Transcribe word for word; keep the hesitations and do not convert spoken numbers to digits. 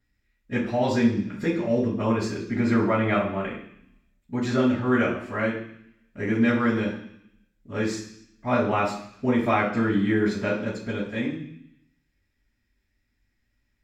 and pausing, I think, all the bonuses because they were running out of money, which is unheard of, right? Like, it's never in the, at least probably the last twenty-five, thirty years that that's been a thing.